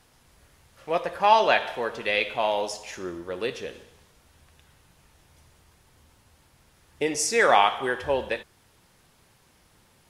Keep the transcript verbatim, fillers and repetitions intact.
What the collect for today calls true religion. In Sirach, we are told that